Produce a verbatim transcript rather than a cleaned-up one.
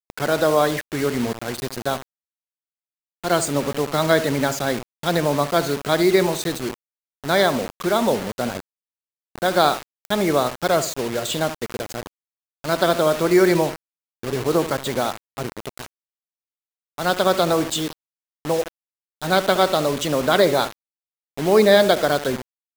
体は衣服よりも大切だ。カラスのことを考えてみなさい。種もまかず、借り入れもせず、納屋も蔵も持たない。だが、神はカラスを養ってくださる。あなた方は鳥よりもどれほど価値があることか。あなた方のうちの、あなた方のうちの誰が思い悩んだからといって